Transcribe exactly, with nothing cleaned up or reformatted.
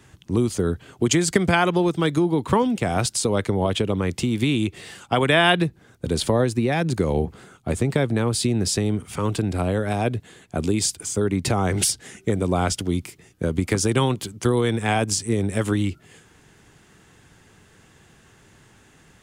Luther, which is compatible with my Google Chromecast, so I can watch it on my T V. I would add that as far as the ads go, I think I've now seen the same Fountain Tire ad at least thirty times in the last week uh, because they don't throw in ads in every